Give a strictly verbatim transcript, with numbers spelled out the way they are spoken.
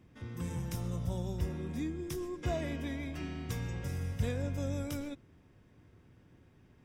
We'll hold you, baby, never